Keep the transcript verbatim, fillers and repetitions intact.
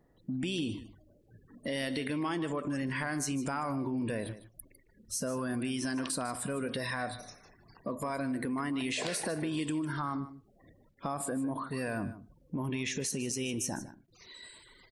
B. Uh, de gemeinde wordt naar in Herrn zijn bouwen gehoord. So, uh, we zijn ook zo froh dat de Herr ook waar in de gemeinde je Schwester bij je doen haben, heeft en mocht, uh, mocht de Geschwister gezien zijn.